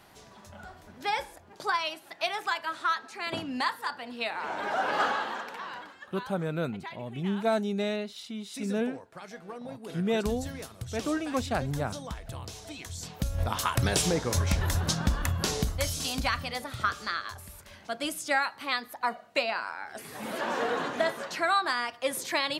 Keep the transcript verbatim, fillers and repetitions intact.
This place, it is like a hot tranny mess up in here. 그렇다면은 어, 민간인의 시신을 어, 김해로 빼돌린 것이 아니냐. The hot mess makeover show. This jean jacket is a hot mess, but these stirrup pants are fierce. This turtleneck is tranny